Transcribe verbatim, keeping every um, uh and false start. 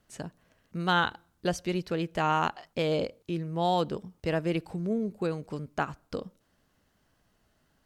ma la spiritualità è il modo per avere comunque un contatto.